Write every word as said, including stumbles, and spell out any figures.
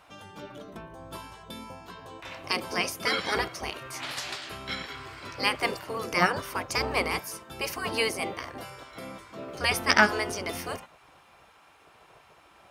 and place them on a plate. Let them cool down for ten minutes before using them. Place the almonds in the food